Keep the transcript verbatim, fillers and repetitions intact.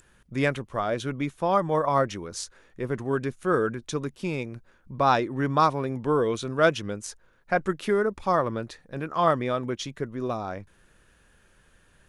The enterprise would be far more arduous if it were deferred till the king, by remodeling boroughs and regiments, had procured a parliament and an army on which he could rely.